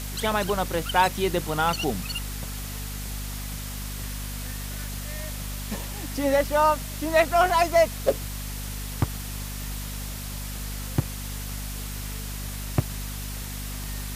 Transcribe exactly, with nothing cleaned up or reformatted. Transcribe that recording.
cea mai bună prestație de până acum. cincizeci și opt, cincizeci și nouă, șaizeci!